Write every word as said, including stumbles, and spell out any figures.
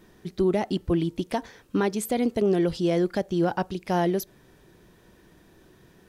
Cultura y Política, Magíster en Tecnología Educativa aplicada a los